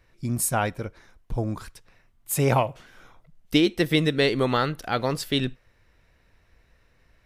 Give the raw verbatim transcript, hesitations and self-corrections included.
insider punkt c h. Dort findet man im Moment auch ganz viel